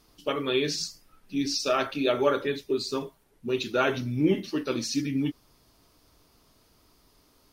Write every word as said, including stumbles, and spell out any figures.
os paranaenses que, que agora têm à disposição uma entidade muito fortalecida e muito